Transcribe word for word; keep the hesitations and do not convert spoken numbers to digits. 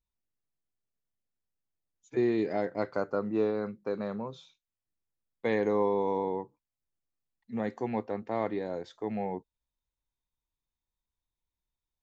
Sí, a- acá también tenemos, pero no hay como tanta variedad, es como,